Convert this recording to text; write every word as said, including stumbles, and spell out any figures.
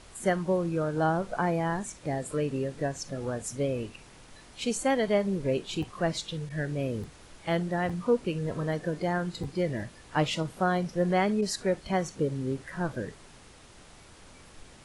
"Semble your love?" I asked, as Lady Augusta was vague. She said at any rate she'd question her maid, and I'm hoping that when I go down to dinner I shall find the manuscript has been recovered.